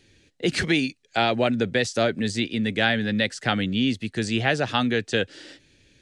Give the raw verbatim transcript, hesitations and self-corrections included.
He could be uh, one of the best openers in the game in the next coming years because he has a hunger to